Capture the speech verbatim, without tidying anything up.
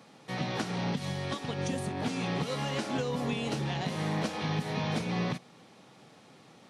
I'ma just be above it, glowing light.